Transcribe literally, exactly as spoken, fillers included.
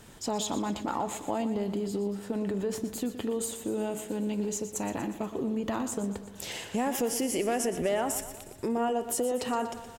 Sascha manchmal auch Freunde, die so für einen gewissen Zyklus, für, für eine gewisse Zeit einfach irgendwie da sind. Ja, für süß. Ich weiß nicht, wer es mal erzählt hat,